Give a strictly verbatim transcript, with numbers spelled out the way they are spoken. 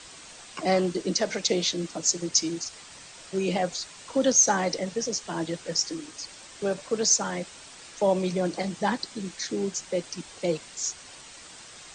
and interpretation facilities. We have put aside, and this is budget estimates, we have put aside four million, and that includes the debates.